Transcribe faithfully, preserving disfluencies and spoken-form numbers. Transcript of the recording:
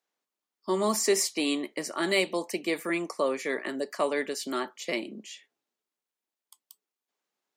Homocysteine is unable to give ring closure and the color does not change.